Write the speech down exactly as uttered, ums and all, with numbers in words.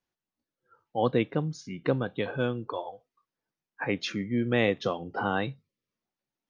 我哋今時今日嘅香港係處於咩狀態？